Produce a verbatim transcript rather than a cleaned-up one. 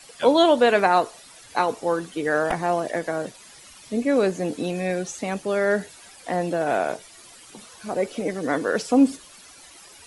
yep. a little bit of out, outboard gear. I had like a, I think it was an Emu sampler and uh, God, I can't even remember some